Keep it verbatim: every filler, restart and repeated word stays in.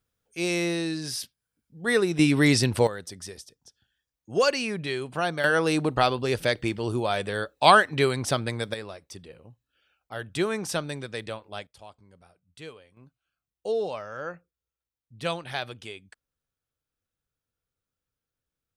is really the reason for its existence. What do you do primarily would probably affect people who either aren't doing something that they like to do, are doing something that they don't like talking about doing, or don't have a gig.